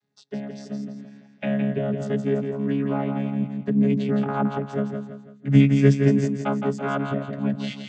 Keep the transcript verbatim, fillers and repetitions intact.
steps and obsessive rewriting the nature objects of the existence of this object, which